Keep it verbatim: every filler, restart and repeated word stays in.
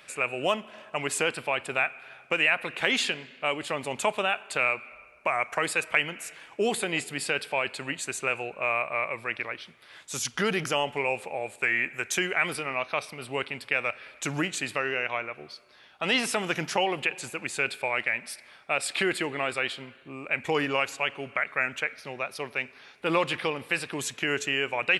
level one, and we're certified to that. But the application, uh, which runs on top of that, to uh, process payments, also needs to be certified to reach this level uh, uh, of regulation. So it's a good example of, of the, the two, Amazon and our customers, working together to reach these very, very high levels. And these are some of the control objectives that we certify against. Uh, security organization, employee lifecycle, background checks, and all that sort of thing. The logical and physical security of our data